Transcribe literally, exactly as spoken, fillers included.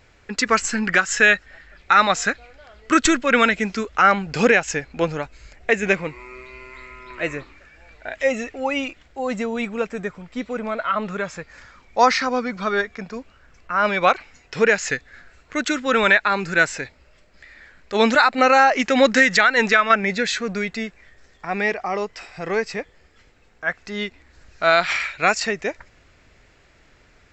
Twenty percent গাছে আম আছে, প্রচুর পরিমাণে কিন্তু আম ধরে আছে বন্ধুরা। এই যে দেখুন, এই যে এই যে ওই ওই যে ওইগুলাতে দেখুন কি পরিমাণ আম ধরে আছে। অস্বাভাবিকভাবে কিন্তু আম এবার ধরে আছে, প্রচুর পরিমাণে আম ধরে আছে। তো বন্ধুরা আপনারা ইতোমধ্যেই জানেন যে আমার নিজস্ব দুইটি আমের আড়ত রয়েছে, একটি রাজশাহীতে